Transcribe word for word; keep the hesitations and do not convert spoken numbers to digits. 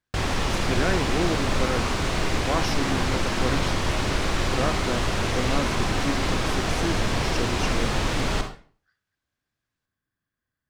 Схиляю голову перед вашою метафоричною. Правда, до нас тільки сексизм, що вийшли.